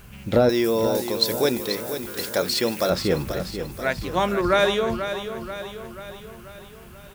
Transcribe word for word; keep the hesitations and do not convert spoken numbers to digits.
Radio Consecuente es canción para siempre. Radio